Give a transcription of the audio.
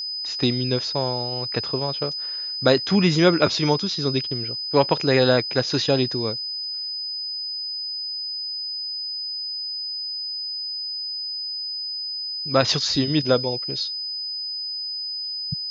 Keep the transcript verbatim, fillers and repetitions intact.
C'était mille neuf cent quatre-vingts, tu vois. Bah, tous les immeubles, absolument tous, ils ont des clims, genre. Peu importe la, la classe sociale et tout, ouais. Bah, surtout c'est humide là-bas en plus.